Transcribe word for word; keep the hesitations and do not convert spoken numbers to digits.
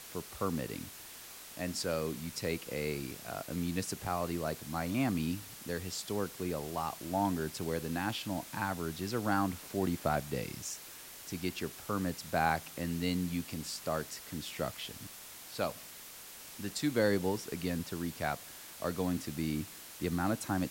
for permitting. And so you take a, uh, a municipality like Miami, they're historically a lot longer, to where the national average is around forty-five days to get your permits back, and then you can start construction. So the two variables, again, to recap, are going to be the amount of time it